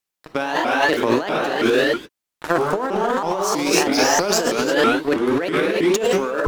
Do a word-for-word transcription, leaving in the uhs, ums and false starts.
collected with great